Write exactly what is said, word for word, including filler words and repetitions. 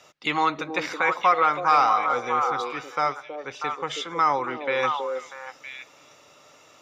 Dim ond yn dechrau chwarae'n dda oedd ei wythnos dwythaf, felly'r cwestiwn mawr yw beth...